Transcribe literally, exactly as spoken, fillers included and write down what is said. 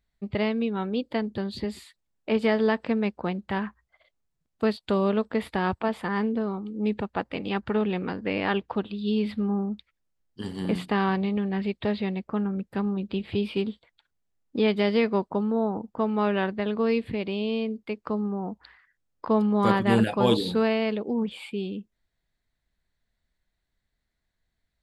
entré de mi mamita, entonces ella es la que me cuenta pues todo lo que estaba pasando. Mi papá tenía problemas de alcoholismo, Ujú. estaban en una situación económica muy difícil y ella llegó como, como a hablar de algo diferente, como, como Fue a como dar un apoyo. consuelo. Uy, sí,